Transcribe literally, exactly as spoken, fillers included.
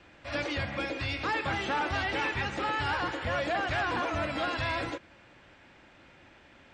یک بندی بشار